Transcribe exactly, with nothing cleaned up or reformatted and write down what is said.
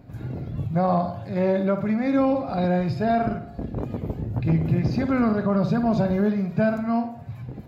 No, eh, lo primero, agradecer que, que siempre lo reconocemos a nivel interno,